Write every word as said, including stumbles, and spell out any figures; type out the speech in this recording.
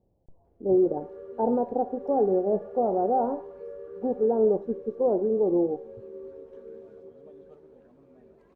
Begira, arma trafikoa legezkoa bada, guk lan logistikoa egingo dugu.